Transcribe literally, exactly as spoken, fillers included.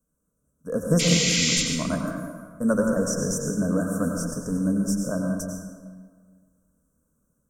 His condition was demonic. In other cases, there's no reference to demons, and